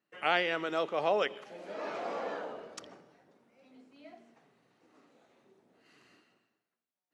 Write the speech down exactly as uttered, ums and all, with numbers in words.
I am an alcoholic.